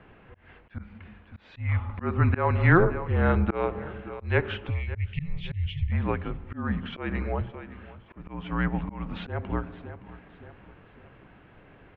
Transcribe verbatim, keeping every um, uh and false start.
to, to see brethren down here, and uh, next weekend seems to be like a very exciting one for those who are able to go to the sampler.